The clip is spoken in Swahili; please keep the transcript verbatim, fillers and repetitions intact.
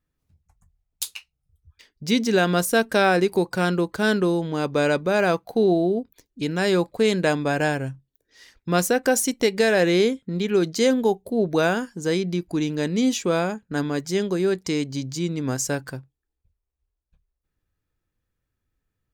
Jiji la Masaka liko kando kando mwa barabara kuu inayokwenda Mbarara. Masaka City Gallery ndilo jengo kubwa zaidi kulinganishwa na majengo yote jijini Masaka.